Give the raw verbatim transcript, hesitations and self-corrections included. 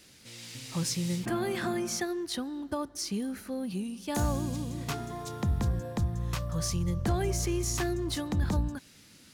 何時能解開三種多少苦與憂？何時能改思三種空？